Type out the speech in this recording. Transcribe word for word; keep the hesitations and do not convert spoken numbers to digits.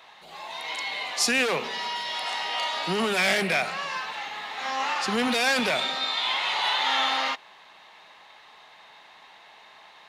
Sio mimi naenda, si mimi naenda.